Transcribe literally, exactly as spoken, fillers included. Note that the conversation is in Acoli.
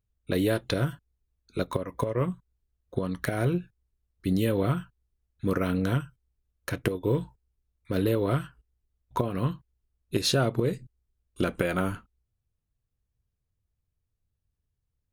layata, lakotokoto, kwon kal, pinyewa, muranga, katogo, malewa, okono, icabwe, lapena.